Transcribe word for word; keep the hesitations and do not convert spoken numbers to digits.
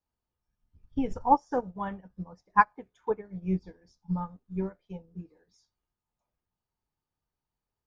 He is also one of the most active Twitter users among European leaders.